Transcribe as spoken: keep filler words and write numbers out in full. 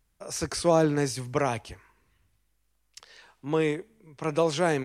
сексуальность в браке. Мы продолжаем